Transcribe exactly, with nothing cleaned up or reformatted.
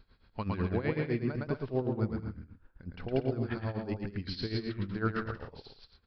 On their way, they met the four women and told them how they could be saved from their troubles.